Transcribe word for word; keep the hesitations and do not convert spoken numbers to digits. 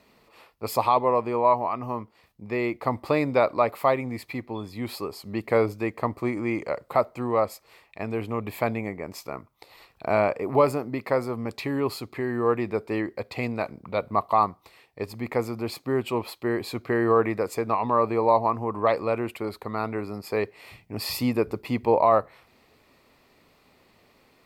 The Sahaba radiallahu anhum, they complained that like fighting these people is useless because they completely uh, cut through us and there's no defending against them. Uh, it wasn't because of material superiority that they attained that, that maqam. It's because of their spiritual spirit superiority that Sayyidina Umar radiallahu anhu would write letters to his commanders and say, you know, see that the people are